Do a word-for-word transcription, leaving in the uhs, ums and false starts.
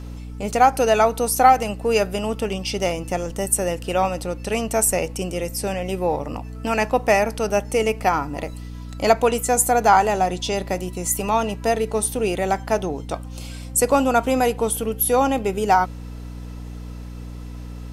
Il tratto dell'autostrada in cui è avvenuto l'incidente, all'altezza del chilometro trentasette in direzione Livorno, non è coperto da telecamere e la polizia stradale è alla ricerca di testimoni per ricostruire l'accaduto. Secondo una prima ricostruzione, Bevilacqua